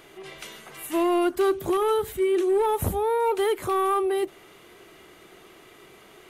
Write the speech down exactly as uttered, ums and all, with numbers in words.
Photo de profil ou en fond d'écran, mais